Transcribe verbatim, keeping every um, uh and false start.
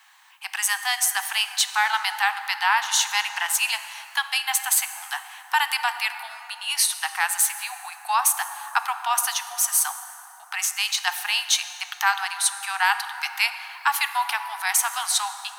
Representantes da Frente Parlamentar do Pedágio estiveram em Brasília também nesta segunda para debater com o ministro da Casa Civil, Rui Costa, a proposta de concessão. O presidente da Frente, deputado Arilson Chiorato, do P T, afirmou que a conversa avançou e